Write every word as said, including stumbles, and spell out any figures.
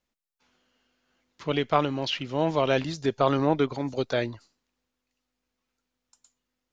Pour les parlements suivants, voir la liste des parlements de Grande-Bretagne.